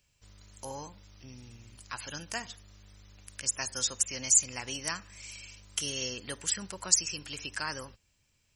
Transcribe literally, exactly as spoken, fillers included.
o mmm, afrontar. Estas dos opciones en la vida, que lo puse un poco así simplificado,